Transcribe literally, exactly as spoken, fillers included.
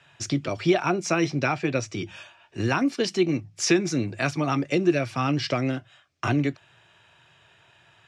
Es gibt auch hier Anzeichen dafür, dass die langfristigen Zinsen erstmal am Ende der Fahnenstange angekommen sind.